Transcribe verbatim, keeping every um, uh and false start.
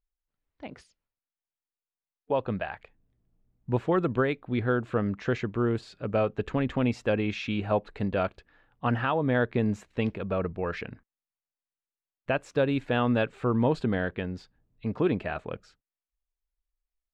Thanks. Welcome back. Before the break, we heard from Tricia Bruce about the twenty twenty study she helped conduct on how Americans think about abortion. That study found that for most Americans, including Catholics,